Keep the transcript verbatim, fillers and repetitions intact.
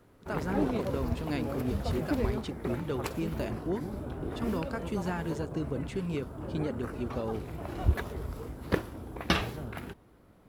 Tạo ra một cộng đồng cho ngành công nghiệp chế tạo máy trực tuyến đầu tiên tại Hàn Quốc, trong đó các chuyên gia đưa ra tư vấn chuyên nghiệp khi nhận được yêu cầu.